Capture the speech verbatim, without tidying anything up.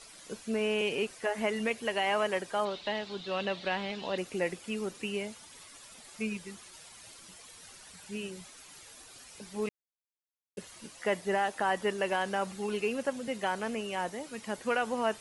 उसमें एक हेलमेट लगाया हुआ लड़का होता है, वो जॉन अब्राहम, और एक लड़की होती है। जी। जी। भूल कजरा काजल लगाना भूल गई, मतलब मुझे गाना नहीं याद है, बट हाँ थोड़ा बहुत